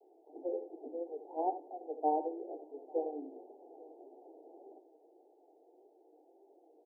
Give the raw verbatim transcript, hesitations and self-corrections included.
Near the top of the body of the stone.